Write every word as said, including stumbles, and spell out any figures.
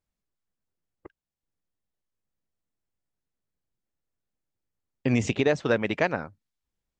Ni siquiera sudamericana.